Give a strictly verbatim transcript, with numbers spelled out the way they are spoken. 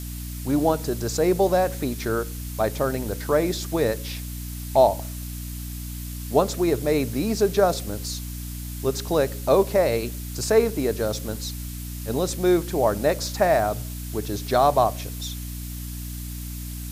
We want to disable that feature by turning the tray switch off. Once we have made these adjustments, let's click OK to save the adjustments, and let's move to our next tab, which is Job Options.